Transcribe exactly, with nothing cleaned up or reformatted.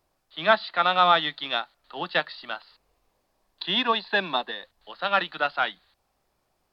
東神奈川行きが到着します。黄色い線までお下がりください。